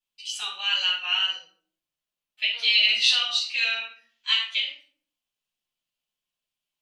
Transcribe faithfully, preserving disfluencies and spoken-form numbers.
puis qui s'en va à Laval. Fait que, genre, je suis comme, à quel